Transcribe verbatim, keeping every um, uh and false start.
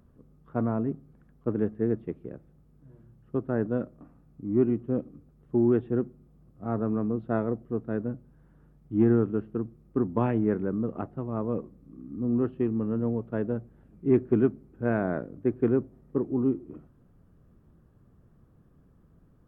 kanalı Kıdret'e çekiyor. Şu tayda yürüytü suyu geçirip adamlarımızı çağırıp şu tayda yeri özleştirip bir bay yerlenme ata baba müngür yılından o tayda ekilip, he, dikilip bir ulu